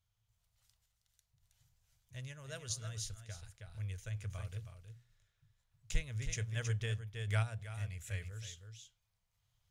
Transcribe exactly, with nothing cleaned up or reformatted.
And you know, that was nice of God when you think about it. King of Egypt never did God any favors.